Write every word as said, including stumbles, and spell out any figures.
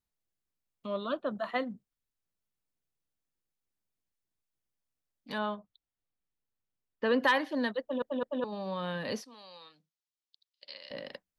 والله طب ده حلو. اه. طب انت عارف ان بيت الهوت اللي هو اسمه آه،